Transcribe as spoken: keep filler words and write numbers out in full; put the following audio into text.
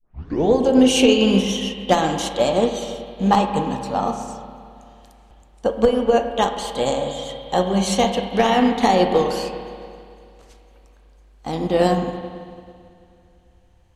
All the machines downstairs making the cloth, but we worked upstairs and we sat at round tables and um,